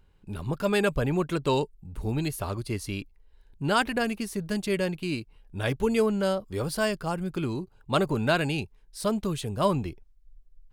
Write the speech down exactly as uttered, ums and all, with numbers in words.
నమ్మకమైన పనిముట్లతో భూమిని సాగు చేసి, నాటడానికి సిద్ధం చేయడానికి నైపుణ్యం ఉన్న వ్యవసాయ కార్మికులు మనకు ఉన్నారని సంతోషంగా ఉంది.